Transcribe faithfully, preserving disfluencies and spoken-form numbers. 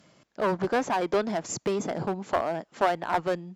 oh because I don't have space at home for a for an oven